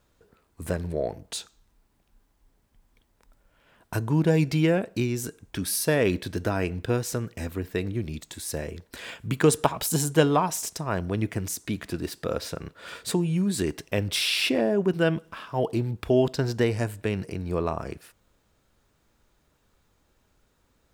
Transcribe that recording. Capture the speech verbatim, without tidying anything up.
than want. A good idea is to say to the dying person everything you need to say, because perhaps this is the last time when you can speak to this person. So use it and share with them how important they have been in your life.